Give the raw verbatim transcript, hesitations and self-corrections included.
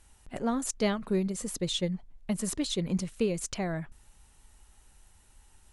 At last doubt grew into suspicion, and suspicion into fierce terror.